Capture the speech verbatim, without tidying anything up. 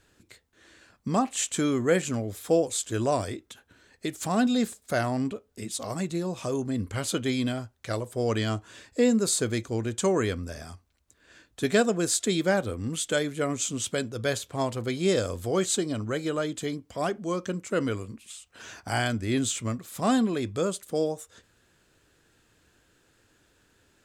Much to Reginald Fort's delight, it finally found its ideal home in Pasadena, California, in the Civic Auditorium there. Together with Steve Adams, Dave Johnson spent the best part of a year voicing and regulating pipework and tremulance, and the instrument finally burst forth